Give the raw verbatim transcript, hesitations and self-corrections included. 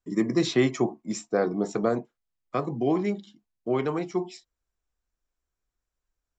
Bir de bir de şeyi çok isterdim. Mesela ben kanka bowling oynamayı çok